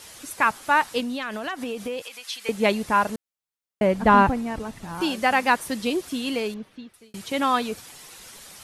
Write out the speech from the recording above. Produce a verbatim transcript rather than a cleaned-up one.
scappa e Miano la vede e decide di aiutarla. Eh, da, accompagnarla a casa. Sì, da ragazzo gentile, insiste, dice no, io